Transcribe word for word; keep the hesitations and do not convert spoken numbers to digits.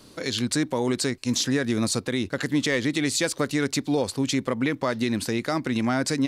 Жильцы по улице Киншлер, девяносто три. Как отмечают жители, сейчас в квартирах тепло. В случае проблем по отдельным стоякам принимаются